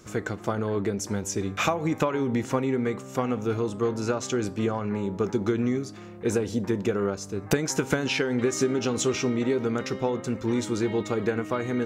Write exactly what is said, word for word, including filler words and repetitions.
F A Cup final against Man City. How he thought it would be funny to make fun of the Hillsborough disaster is beyond me, but the good news is that he did get arrested. Thanks to fans sharing this image on social media, the Metropolitan Police was able to identify him